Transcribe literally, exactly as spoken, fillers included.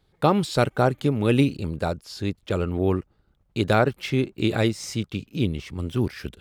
کم سرکار کہِ مٲلی اِمداد سۭتۍ چَلن وول ادارٕ چھِ A I C T E نِش منظور شُدٕ۔